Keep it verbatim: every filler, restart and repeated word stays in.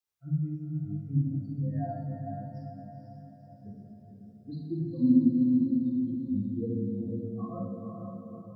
countries and kingdoms where this will